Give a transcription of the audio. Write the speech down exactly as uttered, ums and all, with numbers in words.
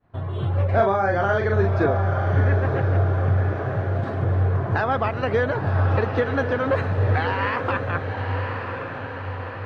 হ্যাঁ ভাই গাড়াগাড়ি কেন দিচ্ছ? হ্যাঁ ভাই বাটাটা খেয়ে না, এটা চেটে না চেটে না।